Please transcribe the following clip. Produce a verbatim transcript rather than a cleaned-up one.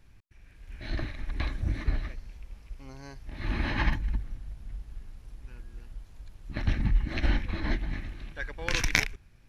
Ага. Да, да. Так, а поворот не будет?